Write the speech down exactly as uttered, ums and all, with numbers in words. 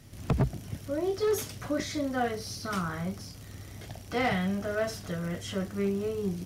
We're just pushing those sides, then the rest of it should be easy.